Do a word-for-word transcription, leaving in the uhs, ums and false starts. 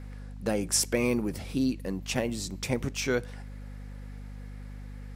They expand with heat and changes in temperature.